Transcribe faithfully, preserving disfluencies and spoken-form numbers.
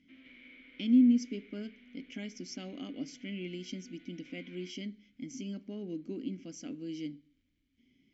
Any newspaper that tries to sour up or strain relations between the Federation and Singapore will go in for subversion.